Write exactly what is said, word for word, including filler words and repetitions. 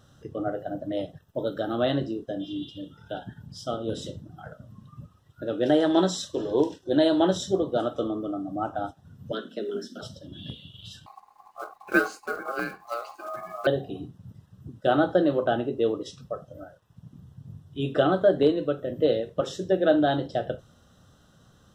ఉన్నాడు కనుకనే ఒక ఘనమైన జీవితాన్ని జీవించినట్టుగా యోసేపు ఉన్నాడు. ఇక వినయ మనస్కులు వినయ మనస్కుడు ఘనత నందునన్న మాట వాక్యం మనకు స్పష్టంగా అందరికీ ఘనతనివ్వటానికి దేవుడు ఇష్టపడుతున్నాడు. ఈ ఘనత దేన్ని బట్టి అంటే పరిశుద్ధ గ్రంథాన్ని చేత